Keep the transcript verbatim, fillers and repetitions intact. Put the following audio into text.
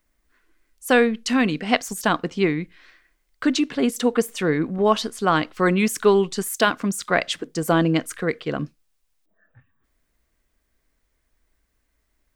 So, Tony, perhaps we'll start with you. Could you please talk us through what it's like for a new school to start from scratch with designing its curriculum?